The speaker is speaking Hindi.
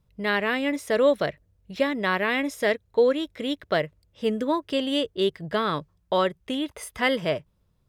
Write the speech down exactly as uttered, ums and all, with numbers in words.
नारायण सरोवर या नारायणसर कोरी क्रीक पर हिंदुओं के लिए एक गाँव और तीर्थ स्थल है।